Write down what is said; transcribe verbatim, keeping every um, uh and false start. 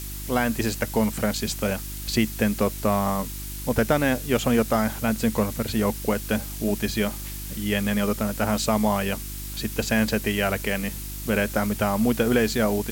läntisestä konferenssista ja sitten tota, otetaan ne, jos on jotain läntisen konferenssin joukkueiden uutisia jenne, niin otetaan ne tähän samaan ja sitten sen setin jälkeen niin vedetään mitä on muita yleisiä uutisia.